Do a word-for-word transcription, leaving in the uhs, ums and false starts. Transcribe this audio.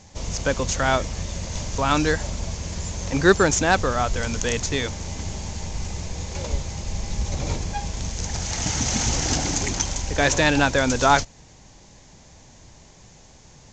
speckled trout, flounder, and grouper and snapper are out there in the bay too. The guy standing out there on the dock